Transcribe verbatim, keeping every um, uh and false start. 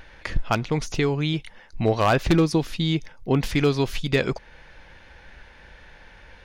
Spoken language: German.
Handlungstheorie, Moralphilosophie und Philosophie der Ökonomie.